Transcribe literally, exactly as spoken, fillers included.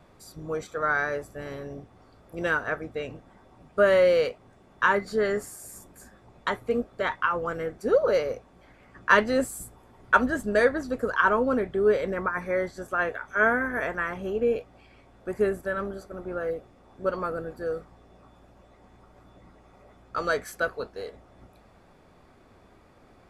moisturized and, you know, everything. But I just, I think that I want to do it. I just, I'm just nervous because I don't want to do it and then my hair is just like, uh, and I hate it, because then I'm just going to be like, what am I going to do? I'm like stuck with it.